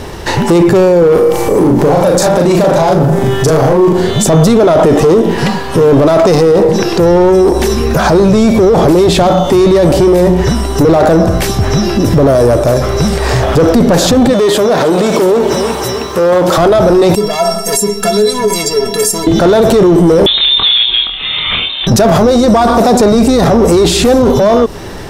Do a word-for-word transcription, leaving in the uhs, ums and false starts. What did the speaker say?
एक बहुत अच्छा तरीका था, जब हम सब्जी बनाते थे बनाते हैं तो हल्दी को हमेशा तेल या घी में मिलाकर बनाया जाता है, जबकि पश्चिम के देशों में हल्दी को तो खाना बनने के बाद ऐसे कलरिंग एजेंट, ऐसे कलर के रूप में। जब हमें ये बात पता चली कि हम एशियन और